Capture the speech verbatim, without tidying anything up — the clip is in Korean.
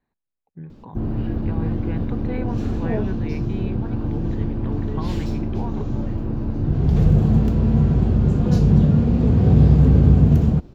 그러니까 야 이렇게 엔터테인먼트 관련해서 얘기하니까 너무 재밌다. 우리 다음에 얘기 또 하자.